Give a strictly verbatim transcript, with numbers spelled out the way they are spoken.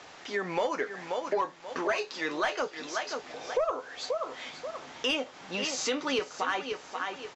your motor, your motor or break your Lego pieces. Your Lego pieces. If you if simply apply